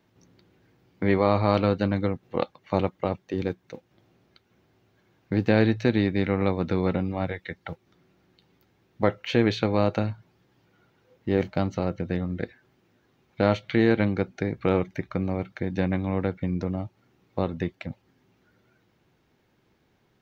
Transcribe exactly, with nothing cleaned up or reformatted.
വിവാഹാലോചനകൾ ഫലപ്രാപ്തിയിലെത്തും. വിചാരിച്ച രീതിയിലുള്ള വധൂവരന്മാരെ കിട്ടും. ഭക്ഷ്യവിഷബാധ ഏൽക്കാൻ സാധ്യതയുണ്ട്. രാഷ്ട്രീയ രംഗത്ത് പ്രവർത്തിക്കുന്നവർക്ക് ജനങ്ങളുടെ പിന്തുണ വർദ്ധിക്കും.